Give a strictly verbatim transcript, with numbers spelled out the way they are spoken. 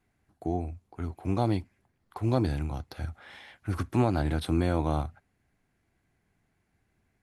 있고 그리고 공감이 공감이 되는 것 같아요. 그리고 그뿐만 아니라 존 메이어가